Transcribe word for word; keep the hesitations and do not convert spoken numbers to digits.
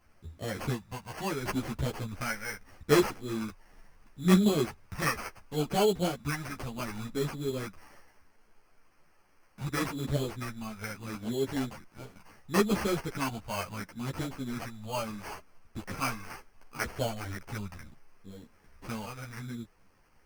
Alright, so but before this, just to touch on the fact that basically Nimla is pissed. Well, Cobblepot brings it to light. He's basically like, he basically tells Nigma that, like, your things, uh, Nigma says to Cobblepot, like, my transformation was because I thought I had killed you. Right? So, and then